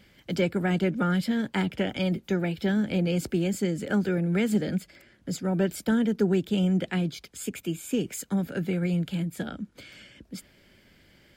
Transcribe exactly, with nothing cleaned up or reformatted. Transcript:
A decorated writer, actor and director in SBS's Elder-in-Residence, Miss Roberts died at the weekend aged sixty-six of ovarian cancer.